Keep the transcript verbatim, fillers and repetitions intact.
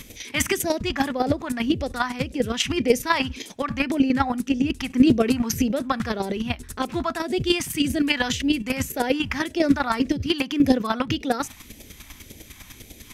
इसके साथ ही घर वालों को नहीं पता है कि रश्मि देसाई और देवोलीना उनके लिए कितनी बड़ी मुसीबत बनकर आ रही है। आपको बता दें कि इस सीजन में रश्मि देसाई घर के अंदर आई तो थी, लेकिन घर वालों की क्लास